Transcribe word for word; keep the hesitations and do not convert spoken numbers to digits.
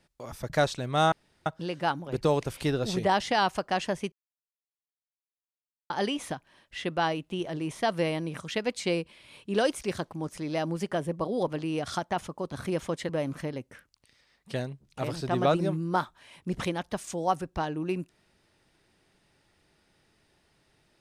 הפקה שלמה. לגמרי. בתור תפקיד ראשי. עובדה שההפקה שעשיתי אליסה, שבאה איתי אליסה, ואני חושבת שהיא לא הצליחה כמו צלילי המוזיקה, זה ברור, אבל היא אחת ההפקות הכי יפות שבהן חלק. כן, כן אבל שדיברת גם... מה? מבחינת תפורה ופעלולים.